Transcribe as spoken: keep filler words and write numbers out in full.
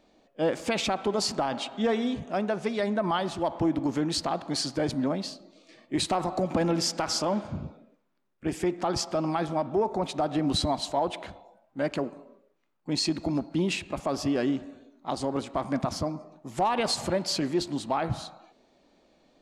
é, fechar toda a cidade. E aí ainda veio ainda mais o apoio do governo do estado, com esses dez milhões. Eu estava acompanhando a licitação, o prefeito está licitando mais uma boa quantidade de emulsão asfáltica, né, que é o conhecido como pinche, para fazer aí as obras de pavimentação, várias frentes de serviço nos bairros.